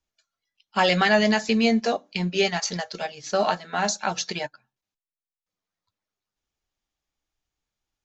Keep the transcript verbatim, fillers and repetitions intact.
Alemana de nacimiento, en Viena se naturalizó además austríaca.